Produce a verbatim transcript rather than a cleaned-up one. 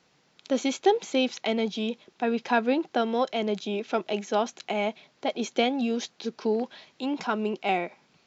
the system saves energy by recovering thermal energy from exhaust air that is then used to cool incoming air